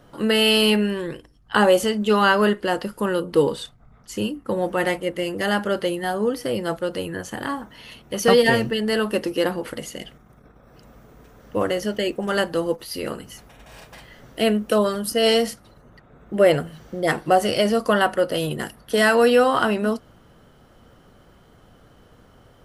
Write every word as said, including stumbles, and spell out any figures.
Me, a veces yo hago el plato es con los dos, ¿sí? Como para que tenga la proteína dulce y una proteína salada. Eso ya Ok. depende de lo que tú quieras ofrecer. Por eso te di como las dos opciones. Entonces, bueno, ya, base- eso es con la proteína. ¿Qué hago yo? A mí me gusta